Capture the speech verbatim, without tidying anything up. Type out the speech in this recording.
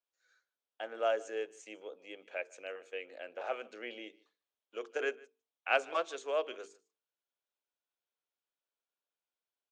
analyze it, see what the impacts and everything. And I haven't really looked at it as much as well because